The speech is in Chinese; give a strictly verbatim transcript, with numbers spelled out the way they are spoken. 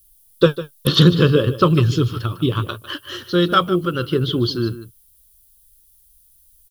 对对对对对，重点是葡萄牙，所以大部分的天数是